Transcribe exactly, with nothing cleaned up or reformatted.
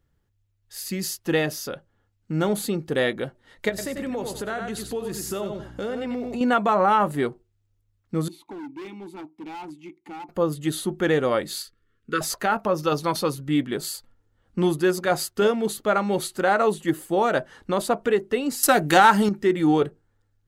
Se estressa, não se entrega, quer sempre mostrar disposição, ânimo inabalável. Nos escondemos atrás de capas de super-heróis, das capas das nossas Bíblias. Nos desgastamos para mostrar aos de fora nossa pretensa garra interior.